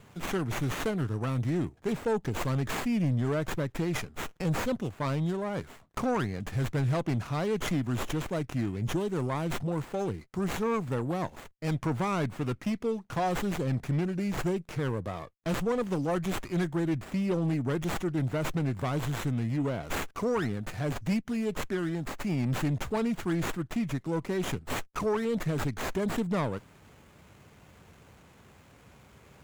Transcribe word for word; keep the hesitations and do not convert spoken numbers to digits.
services centered around you. They focus on exceeding your expectations and simplifying your life. Corient has been helping high achievers just like you enjoy their lives more fully, preserve their wealth, and provide for the people, causes, and communities they care about. As one of the largest integrated fee-only registered investment advisors in the U S, Corient has deeply experienced teams in twenty-three strategic locations. Corient has extensive knowledge